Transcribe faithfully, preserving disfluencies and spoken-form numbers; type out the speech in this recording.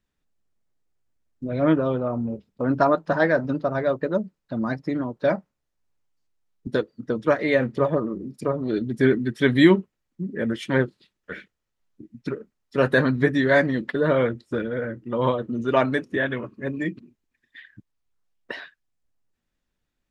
ده جامد أوي ده يا عمور. طب أنت عملت حاجة، قدمت على حاجة أو كده؟ كان معاك تيم أو بتاع؟ أنت أنت بتروح إيه يعني؟ بتروح بتروح بت... بتريفيو يعني؟ مش فاهم. بتروح بتروح تعمل فيديو يعني وكده وت- اللي هو هتنزله على النت يعني والحاجات دي؟